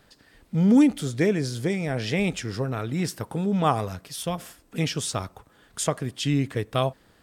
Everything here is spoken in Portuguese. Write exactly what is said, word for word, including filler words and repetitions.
Muitos deles veem a gente, o jornalista, como o mala, que só enche o saco, que só critica e tal.